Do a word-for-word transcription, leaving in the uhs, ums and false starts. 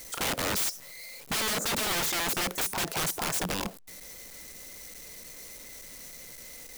creators. Your monthly donations make this podcast possible.